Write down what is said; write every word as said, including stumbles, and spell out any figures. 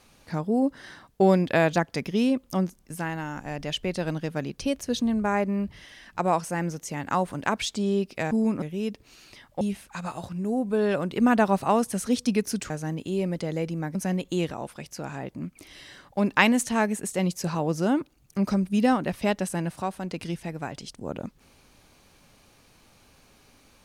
Carew und äh, Jacques de Gris und seiner, äh, der späteren Rivalität zwischen den beiden, aber auch seinem sozialen Auf- und Abstieg, äh, und Gerät, aber auch nobel und immer darauf aus, das Richtige zu tun, seine Ehe mit der Lady Margaret und seine Ehre aufrechtzuerhalten. Und eines Tages ist er nicht zu Hause und kommt wieder und erfährt, dass seine Frau von de Gris vergewaltigt wurde.